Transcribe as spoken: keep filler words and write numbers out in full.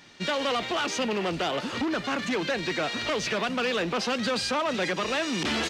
Del de la plaça Monumental, una party autèntica. Els que van venir l'any passat ja saben de què parlem.